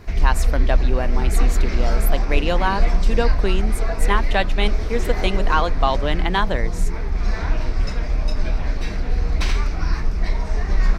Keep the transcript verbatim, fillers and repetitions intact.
Cast from W N Y C Studios, like Radiolab, Two Dope Queens, Snap Judgment, Here's the Thing with Alec Baldwin, and others.